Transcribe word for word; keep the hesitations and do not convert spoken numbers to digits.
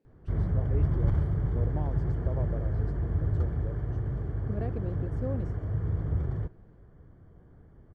siis Eesti jaoks normaalsest tavapärasest inflatsioonitempust. Kui me räägime inflatsioonist,